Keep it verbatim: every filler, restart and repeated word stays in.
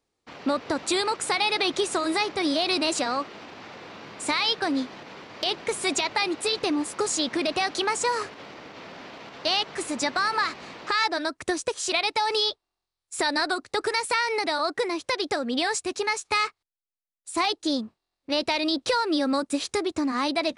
もっと注目されるべき存在と言えるでしょう。最後に X ジャパンについても少し触れておきましょう。 X ジャパンはハードノックとして知られており、その独特なサウンドで多くの人々を魅了してきました。最近メタルに興味を持つ人々の間で